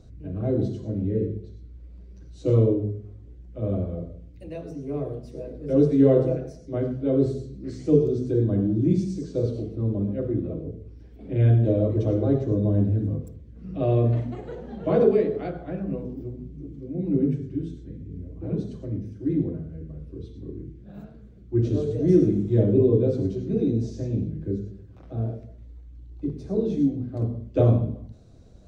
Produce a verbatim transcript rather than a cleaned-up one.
and I was twenty-eight. So, uh, and that was the Yards, right? Was that was the Yards. Yards. My that was still to this day my least successful film on every level, and uh, which I like to remind him of. Um, by the way, I, I don't know the, the woman who introduced me. You know, I was twenty-three when I made my first movie, which is really yeah, Little Odessa, which is really insane because uh, it tells you how dumb